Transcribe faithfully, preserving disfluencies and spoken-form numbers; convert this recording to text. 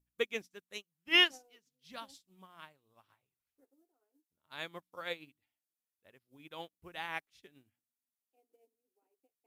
begins to think, this is just my life. I'm afraid that if we don't put action